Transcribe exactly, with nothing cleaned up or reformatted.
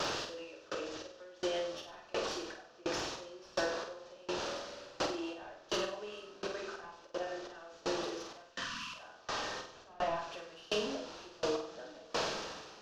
actually putting zippers in, jackets, you've got these sleeves start building. The uh, Janome Newry Craft eleven thousand is much uh, sought after machine.